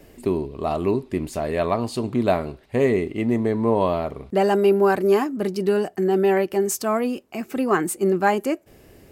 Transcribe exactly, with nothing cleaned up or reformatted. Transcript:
Tuh, lalu tim saya langsung bilang, hey, ini memoir. Dalam memoirnya berjudul An American Story, Everyone's Invited,